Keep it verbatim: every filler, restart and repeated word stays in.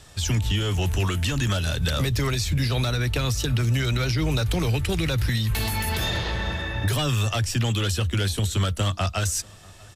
qui œuvre pour le bien des malades. Météo à l'issue du journal avec un ciel devenu nuageux, on attend le retour de la pluie. Grave accident de la circulation ce matin à As.